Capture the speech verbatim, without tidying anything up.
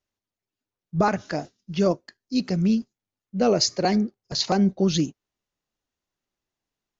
Barca, joc i camí, de l'estrany es fan cosí.